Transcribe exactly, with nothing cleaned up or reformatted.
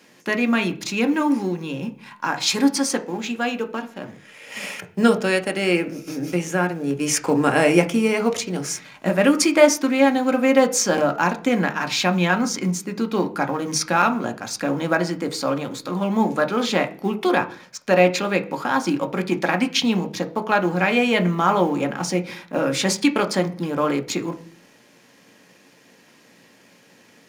Tady mají příjemnou vůni a široce se používají do parfému. No, to je tedy bizarní výzkum. Jaký je jeho přínos? Vedoucí té studie neurovědec Artin Arshamian z Institutu Karolinská Lékařské univerzity v Solně u Stockholmu uvedl, že kultura, z které člověk pochází, oproti tradičnímu předpokladu hraje jen malou, jen asi šestiprocentní roli při